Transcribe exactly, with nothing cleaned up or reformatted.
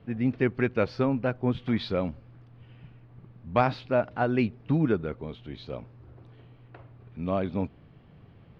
de interpretação da Constituição. Basta a leitura da Constituição. Nós não